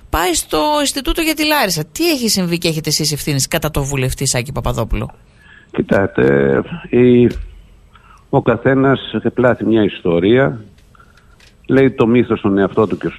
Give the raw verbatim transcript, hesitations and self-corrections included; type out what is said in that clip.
πάει στο Ινστιτούτο για τη Λάρισα. Τι έχει συμβεί και έχετε εσείς ευθύνης κατά το βουλευτή Σάκη Παπαδόπουλο? Κοιτάτε, η, ο καθένας επλάθει μια ιστορία, λέει το μύθο στον εαυτό του και